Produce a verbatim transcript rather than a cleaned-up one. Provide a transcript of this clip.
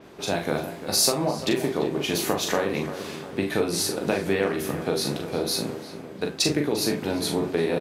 attacker are somewhat difficult, which is frustrating because they vary from person to person. The typical symptoms would be a